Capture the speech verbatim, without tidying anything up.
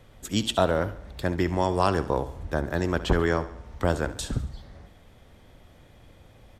of each other can be more valuable than any material present.